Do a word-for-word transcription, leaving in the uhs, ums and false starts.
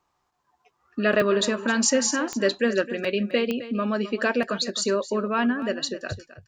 La Revolució Francesa, després del Primer Imperi, va modificar la concepció urbana de la ciutat.